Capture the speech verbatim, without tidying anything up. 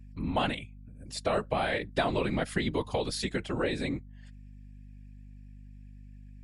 money. And start by downloading my free ebook called The Secret to Raising